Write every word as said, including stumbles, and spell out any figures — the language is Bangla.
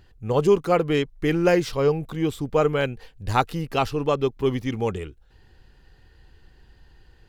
নজর কাড়বে পেল্লাই স্বয়ংক্রিয় সুপারম্যান, ঢাকি কাঁসরবাদক প্রভৃতির মডেল